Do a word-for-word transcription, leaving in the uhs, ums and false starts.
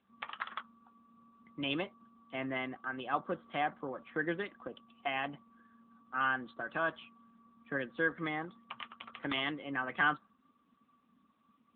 name it, and then on the Outputs tab for what triggers it, click Add on Start Touch, trigger the serve command, command, and now the console